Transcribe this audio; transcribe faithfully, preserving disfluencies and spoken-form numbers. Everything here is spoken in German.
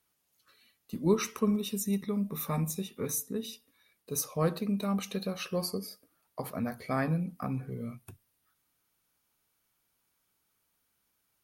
Die ursprüngliche Siedlung befand sich östlich des heutigen Darmstädter Schlosses auf einer kleinen Anhöhe.